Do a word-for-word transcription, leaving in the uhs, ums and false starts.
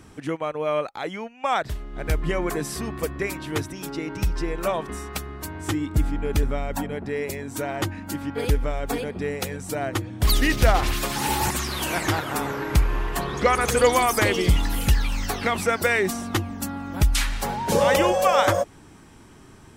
Joe Manuel, are you mad? And I'm here with a super dangerous D J, D J Lofts. See, if you know the vibe, you know they inside. If you know the vibe, you know they inside. Peter! Gone to the wall, baby. Come some bass. Are you mad?